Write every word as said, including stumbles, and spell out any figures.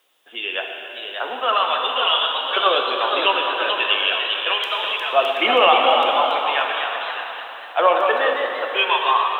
ရှိတယ်ဗျအခုကလာမှာတော့တော်တော်ဆိုတော့ဒီလိုမျိုးဖြစ်နေပြီကျွန်တော်တောင်းနေတာကဒီလိုလားပေါ့ကျွန်တော်သိရမယ်အဲ့တော့ဒီနေ့အတွင်းမှာ